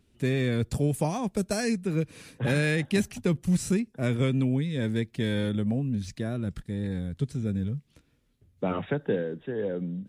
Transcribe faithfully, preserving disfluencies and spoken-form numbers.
euh, trop fort peut-être. Euh, qu'est-ce qui t'a poussé à renouer avec euh, le monde musical après euh, toutes ces années-là? Ben, en fait, euh, tu sais, euh,